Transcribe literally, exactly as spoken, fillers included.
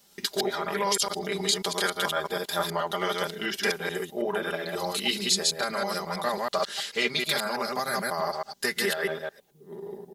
Itku ihan iloissa, kun ihmiset ovat kertoneet, että hän vaikka löytänyt yhteyden uudelleen johonkin ihmiseen tämän ohjelman kautta. Ei mikään ole parempaa tekijää